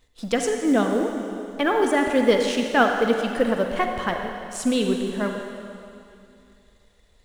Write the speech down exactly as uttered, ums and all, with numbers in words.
He doesn't know? And always after this, she felt that if you could have a pet pilot, Smee would be her one.